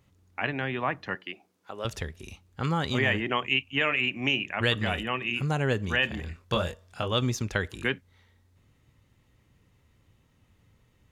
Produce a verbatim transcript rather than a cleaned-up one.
I didn't know you liked turkey. I love turkey. I'm not. You oh know, yeah, you don't eat. You don't eat meat. I red forgot. Meat. You don't eat. I'm not a red meat red fan, meat. But I love me some turkey. Good.